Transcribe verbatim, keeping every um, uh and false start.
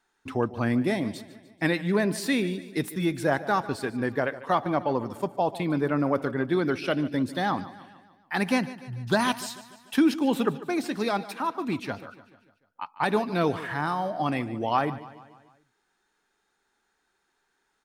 toward playing games. And at U N C, it's the exact opposite. And they've got it cropping up all over the football team, and they don't know what they're going to do, and they're shutting things down. And again, that's two schools that are basically on top of each other. I don't know how on a wide